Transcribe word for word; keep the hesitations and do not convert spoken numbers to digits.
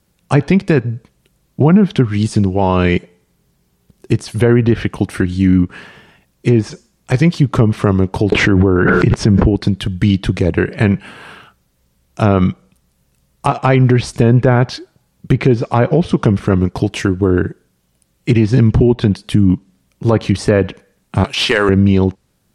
I think that one of the reasons why it's very difficult for you is I think you come from a culture where it's important to be together. And um, I, I understand that because I also come from a culture where it is important to, like you said, uh, share a meal.